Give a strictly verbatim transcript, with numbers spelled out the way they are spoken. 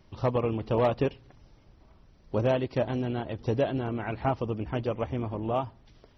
الخبر المتواتر، وذلك أننا ابتدأنا مع الحافظ بن حجر رحمه الله